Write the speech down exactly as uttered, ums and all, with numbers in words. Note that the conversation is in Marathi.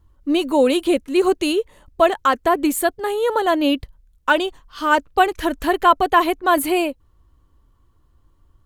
मी गोळी घेतली होती पण आता दिसत नाहीये मला नीट आणि हात पण थरथर कापत आहेत माझे.